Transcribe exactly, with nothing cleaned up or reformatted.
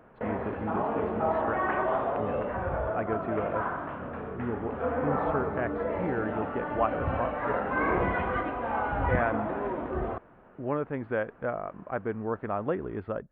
use it in this case in the script. You know, I go to a, you'll insert X here, you'll get Y response there. And one of the things that um, I've been working on lately is like